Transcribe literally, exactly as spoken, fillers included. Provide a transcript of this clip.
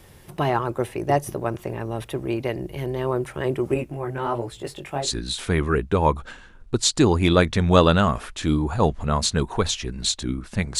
Biography, that's the one thing I love to read, and, and now I'm trying to read more novels just to try. His favorite dog, but still he liked him well enough to help and ask no questions, to think